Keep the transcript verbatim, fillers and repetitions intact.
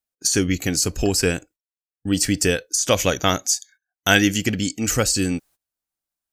so we can support it, retweet it, stuff like that. And if you're going to be interested in